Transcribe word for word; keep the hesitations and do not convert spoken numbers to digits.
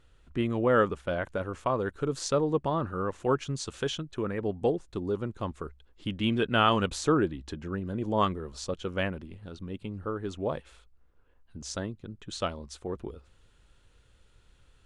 being aware of the fact that her father could have settled upon her a fortune sufficient to enable both to live in comfort. He deemed it now an absurdity to dream any longer of such a vanity as making her his wife, and sank into silence forthwith.